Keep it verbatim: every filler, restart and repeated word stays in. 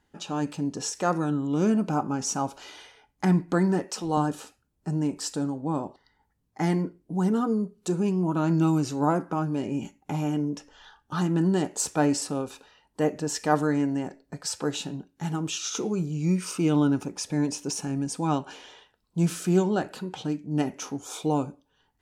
I can discover and learn about myself and bring that to life in the external world. And when I'm doing what I know is right by me and I'm in that space of that discovery and that expression, and I'm sure you feel and have experienced the same as well, you feel that complete natural flow.